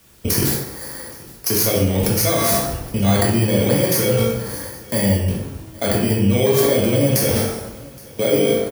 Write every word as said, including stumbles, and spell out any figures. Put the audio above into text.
Just like north and south. You know, I could be in Atlanta and I could be in North Atlanta, right?